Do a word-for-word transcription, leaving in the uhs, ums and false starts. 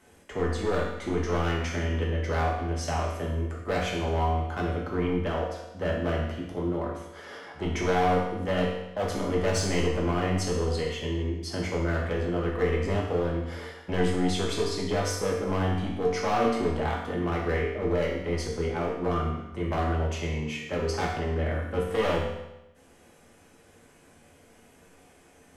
towards Europe to a drying trend and a drought in the south and progression along kind of a green belt that led people north. The drought that ultimately decimated the Mayan civilization in Central America is another great example, and, and there's research that suggests that the Mayan people tried to adapt and migrate away, basically outrun the environmental change that was happening there, but failed.